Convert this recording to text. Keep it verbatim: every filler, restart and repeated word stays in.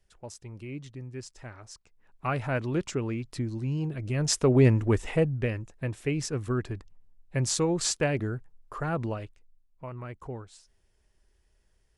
Whilst engaged in this task, I had literally to lean against the wind with head bent and face averted, and so stagger, crab-like, on my course.